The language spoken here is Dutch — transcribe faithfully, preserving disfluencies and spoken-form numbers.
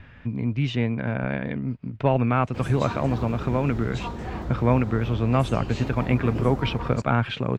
In die zin uh, in bepaalde mate toch heel erg anders dan een gewone beurs. Een gewone beurs als een Nasdaq, daar zitten gewoon enkele brokers op, op aangesloten.